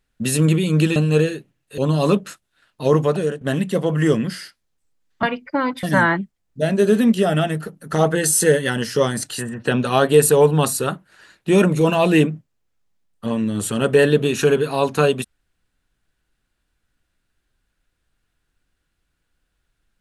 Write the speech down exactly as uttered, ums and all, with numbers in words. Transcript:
Bizim gibi İngilizleri onu alıp Avrupa'da öğretmenlik yapabiliyormuş. Harika, Yani güzel. ben de dedim ki yani hani K P S S yani şu anki sistemde A G S olmazsa diyorum ki onu alayım. Ondan sonra belli bir şöyle bir altı ay bir